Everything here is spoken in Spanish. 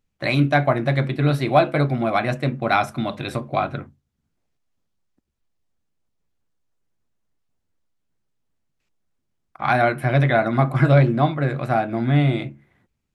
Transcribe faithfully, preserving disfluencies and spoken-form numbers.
treinta cuarenta capítulos igual, pero como de varias temporadas, como tres o cuatro. Ah, la verdad, fíjate que ahora no me acuerdo del nombre, o sea, no me...